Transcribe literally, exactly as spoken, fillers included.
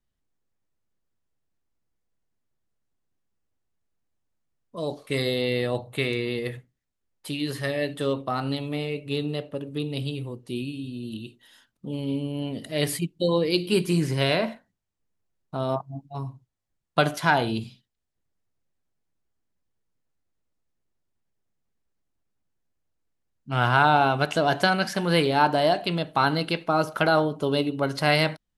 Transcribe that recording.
Okay okay. चीज है जो पानी में गिरने पर भी नहीं होती। हम्म, ऐसी तो एक ही चीज है। अ, परछाई। हाँ मतलब अचानक से मुझे याद आया कि मैं पानी के पास खड़ा हूँ तो मेरी परछाई है।